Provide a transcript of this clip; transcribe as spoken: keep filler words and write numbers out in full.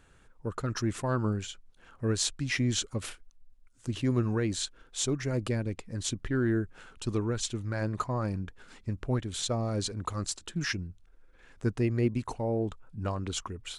or country farmers, are a species of the human race so gigantic and superior to the rest of mankind in point of size and constitution that they may be called nondescripts.